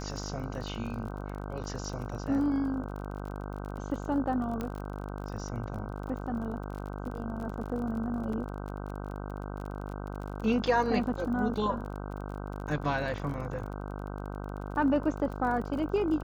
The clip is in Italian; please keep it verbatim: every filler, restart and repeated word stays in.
sessantacinque o il sessantasette? Mm, sessantanove. sessantanove. Questa non la, sì, non la sapevo nemmeno io. In che anno è caduto? Eh vai, dai, fammela te. Vabbè, questo è facile. Chi è di